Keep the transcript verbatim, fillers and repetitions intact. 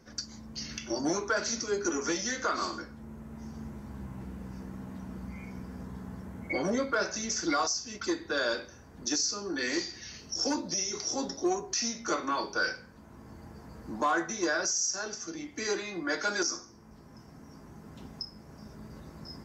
Homeopathy तो एक रवैये का नाम है। होम्योपैथी फिलॉसफी के तहत जिस्म ने खुद ही खुद को ठीक करना होता है। Body as self repairing mechanism.